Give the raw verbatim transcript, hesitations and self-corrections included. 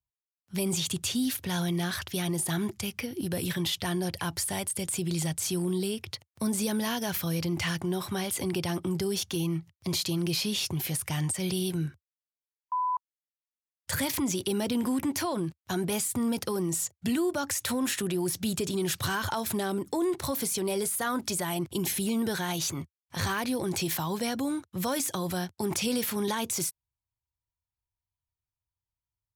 Wenn sich die tiefblaue Nacht wie eine Samtdecke über ihren Standort abseits der Zivilisation legt und sie am Lagerfeuer den Tag nochmals in Gedanken durchgehen, entstehen Geschichten fürs ganze Leben. Treffen Sie immer den guten Ton, am besten mit uns. Bluebox Tonstudios bietet Ihnen Sprachaufnahmen und professionelles Sounddesign in vielen Bereichen. Radio- und T V-Werbung, Voice-Over und Telefon-Leitsystem.